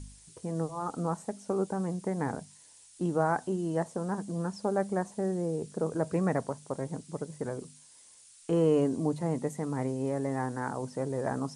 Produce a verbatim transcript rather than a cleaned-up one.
que no, no hace absolutamente nada. Y va y hace una, una sola clase de, cro- la primera, pues, por ejemplo, por decir algo. Eh, mucha gente se marea, le da náuseas, le da no